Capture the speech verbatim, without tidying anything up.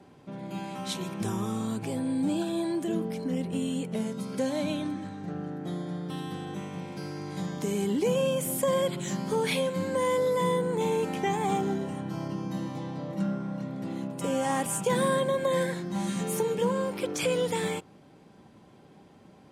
Slik dagen min drukner i et døgn. Det lyser på himmelen i kveld. Det er stjernene som blunker til deg.